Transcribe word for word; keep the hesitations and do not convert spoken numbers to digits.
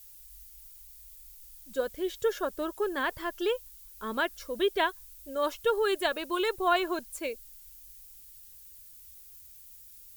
যথেষ্ট সতর্ক না থাকলে আমার ছবিটা নষ্ট হয়ে যাবে বলে ভয় হচ্ছে।